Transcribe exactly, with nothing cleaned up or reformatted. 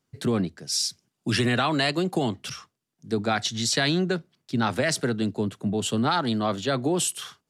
eletrônicas. O general nega o encontro. Delgatti disse ainda que na véspera do encontro com Bolsonaro, em nove de agosto,